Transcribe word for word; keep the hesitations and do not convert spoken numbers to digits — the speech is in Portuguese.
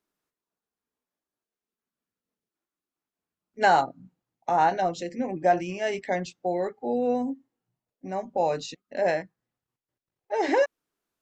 Não. Ah, não, de jeito nenhum. Galinha e carne de porco não pode. É.